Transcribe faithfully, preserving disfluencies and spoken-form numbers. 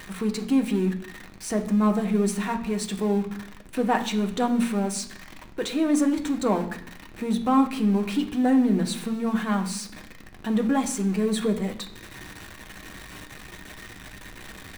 have we to give you, said the mother, who was the happiest of all, for that you have done for us. But here is a little dog, whose barking will keep loneliness from your house, and a blessing goes with it.